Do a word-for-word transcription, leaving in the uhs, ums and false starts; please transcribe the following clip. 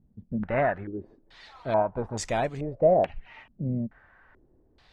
he's been dad. He was a business guy, but he was dad. And